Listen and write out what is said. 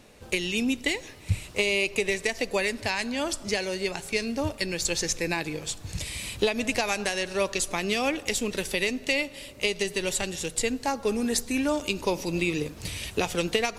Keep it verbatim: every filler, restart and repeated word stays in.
El límite eh, que desde hace cuarenta años ya lo lleva haciendo en nuestros escenarios. La mítica banda de rock español es un referente eh, desde los años ochenta con un estilo inconfundible. La frontera